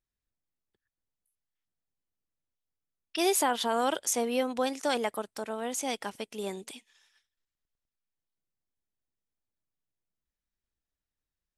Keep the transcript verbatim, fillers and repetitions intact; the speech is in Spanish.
¿Qué desarrollador se vio envuelto en la controversia de Café Cliente?